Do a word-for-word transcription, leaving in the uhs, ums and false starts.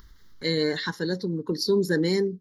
آه، حفلات ام كلثوم زمان